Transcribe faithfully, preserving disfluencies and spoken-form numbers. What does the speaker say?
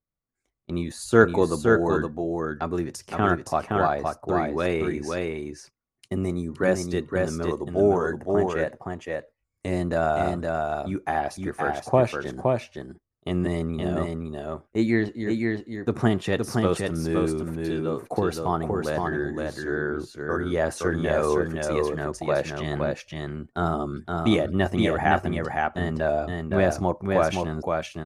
and you circle, and you the, circle board, the board. I believe it's counterclockwise, counterclockwise three ways, three ways, and then you rest then you it rest in the middle of the board, the board planchette, planchette, and uh, and uh, you ask you your first question, your first question, and then you and know, then you know, it, you're, you're, you're, you're, the planchette the supposed to move, supposed to, move to the corresponding, to the corresponding letters, letters or, or yes or, or no, or no, yes or no question, no question. Um, um, yeah, nothing yeah, ever happened, ever happened, and uh, and uh, we asked more questions, question,